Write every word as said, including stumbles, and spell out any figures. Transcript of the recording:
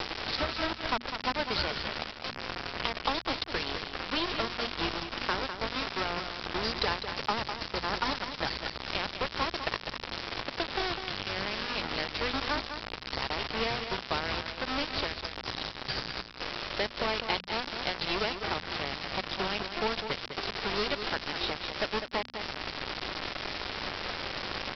Children come to television. And almost free, we only use California-grown Blue Diamond almonds in our almond milk, and we're proud of that. But the whole caring and nurturing part, that idea we borrowed from nature. That's why Aetna and U S Healthcare have joined forces to create a partnership that will benefit